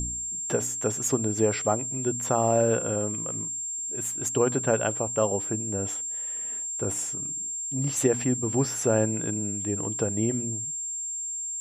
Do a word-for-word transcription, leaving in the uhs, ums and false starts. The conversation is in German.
das, das ist so eine sehr schwankende Zahl. Ähm, es, es deutet halt einfach darauf hin, dass, dass nicht sehr viel Bewusstsein in den Unternehmen